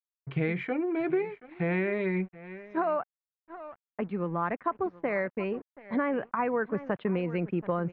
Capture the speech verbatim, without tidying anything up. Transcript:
Vacation, maybe? Hey. So, I do a lot of couples therapy, and I I work with such amazing people and